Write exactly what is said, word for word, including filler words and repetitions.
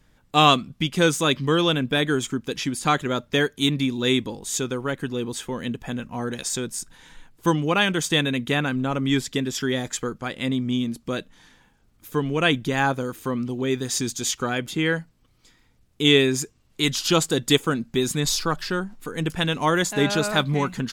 Um, because like Merlin and Beggar's group that she was talking about, they're indie labels, so they're record labels for independent artists. So it's, from what I understand, and again, I'm not a music industry expert by any means, but from what I gather from the way this is described here, is it's just a different business structure for independent artists. They oh, just have okay. more control